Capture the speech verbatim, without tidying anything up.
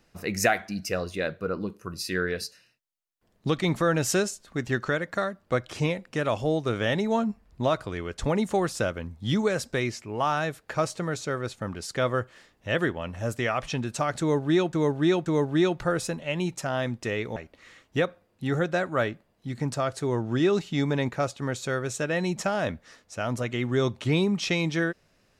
exact details yet, but it looked pretty serious. Looking for an assist with your credit card, but can't get a hold of anyone? Luckily, with twenty-four seven U S-based live customer service from Discover, everyone has the option to talk to a real, to a real, to a real person anytime, day or night. Yep, you heard that right. You can talk to a real human in customer service at any time. Sounds like a real game changer.